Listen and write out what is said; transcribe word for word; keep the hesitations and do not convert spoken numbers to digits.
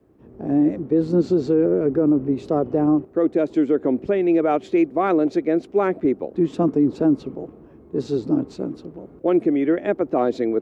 Uh, businesses are, are going to be starved down. Protesters are complaining about state violence against black people. Do something sensible. This is not sensible. One commuter empathizing with